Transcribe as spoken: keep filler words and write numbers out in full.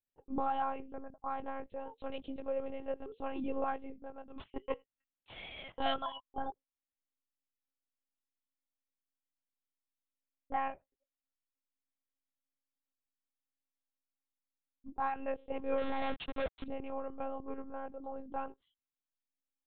Bayağı izlemedim aylarca. Sonra ikinci bölümünü izledim. Sonra yıllarca izlemedim. Ondan sonra ben de seviyorum. Evet, çok etkileniyorum ben o bölümlerden. O yüzden